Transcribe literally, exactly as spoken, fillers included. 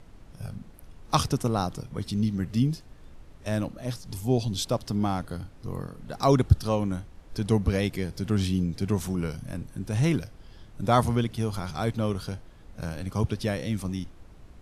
uh, achter te laten wat je niet meer dient. En om echt de volgende stap te maken door de oude patronen te doorbreken, te doorzien, te doorvoelen en, en te helen. En daarvoor wil ik je heel graag uitnodigen. Uh, en ik hoop dat jij een van die